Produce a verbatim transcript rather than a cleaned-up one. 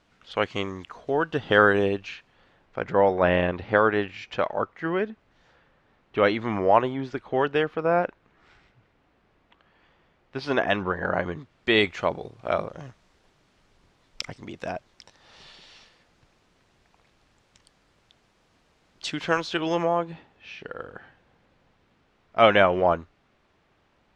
So I can Chord to Heritage. If I draw land, Heritage to Archdruid. Do I even want to use the Chord there for that? This is an Endbringer. I'm in big trouble. Oh, I can beat that. Two turns to Ulamog? Sure. Oh no, one.